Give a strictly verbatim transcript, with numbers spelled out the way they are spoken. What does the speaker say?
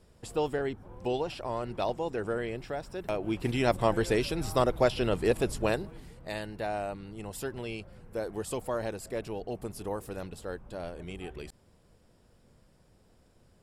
Still very bullish on Belleville. They're very interested. Uh, we continue to have conversations. It's not a question of if, it's when. And, um, you know, certainly that we're so far ahead of schedule opens the door for them to start uh, immediately.